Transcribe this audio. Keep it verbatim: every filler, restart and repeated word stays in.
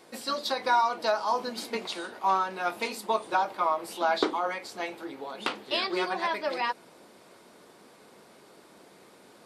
Still check out uh, Alden's picture on uh, facebook dot com slash R X nine three one. And we, we have, an have the wrap.